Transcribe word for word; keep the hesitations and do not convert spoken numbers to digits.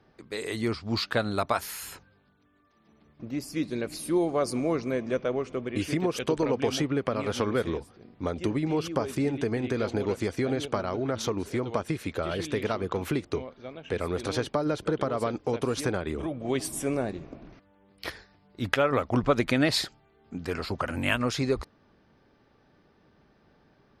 ellos buscan la paz. Hicimos todo lo posible para resolverlo. Mantuvimos pacientemente las negociaciones para una solución pacífica a este grave conflicto, pero a nuestras espaldas preparaban otro escenario. Y claro, ¿la culpa de quién es? De los ucranianos y de